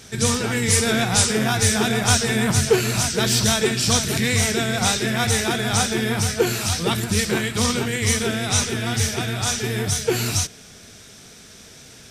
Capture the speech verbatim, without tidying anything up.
دل میره علی علی علی علی لشکری شد خیره علی علی علی علی وقتی میدون میره علی علی علی علی